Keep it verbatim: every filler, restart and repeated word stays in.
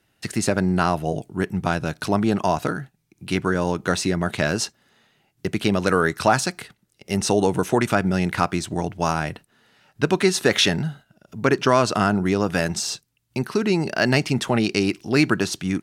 sixty-seven novel written by the Colombian author Gabriel Garcia Marquez. It became a literary classic and sold over forty-five million copies worldwide. The book is fiction, but it draws on real events, including a nineteen twenty-eight labor dispute